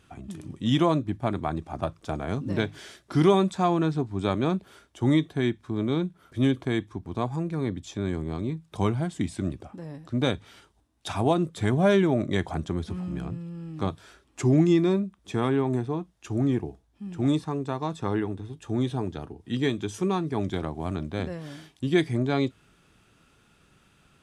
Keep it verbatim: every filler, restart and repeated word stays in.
이제 뭐 이런 비판을 많이 받았잖아요. 근데 네. 그런 차원에서 보자면 종이 테이프는 비닐 테이프보다 환경에 미치는 영향이 덜 할 수 있습니다. 네. 근데 자원 재활용의 관점에서 보면 음. 그러니까 종이는 재활용해서 종이로 음. 종이 상자가 재활용돼서 종이 상자로 이게 이제 순환 경제라고 하는데 네. 이게 굉장히